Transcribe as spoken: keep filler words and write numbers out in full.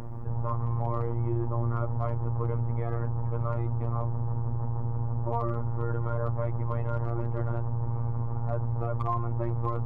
some more you don't have time to put them together tonight, you know. Or for the matter of fact, you might not have internet. That's a common thing for us.